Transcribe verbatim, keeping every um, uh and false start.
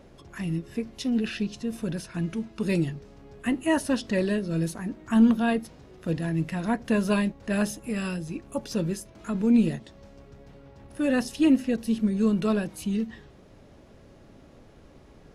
eine Fiction-Geschichte vor das Handtuch bringen. An erster Stelle soll es ein Anreiz für deinen Charakter sein, dass er The Observist abonniert. Für das vierundvierzig Millionen Dollar Ziel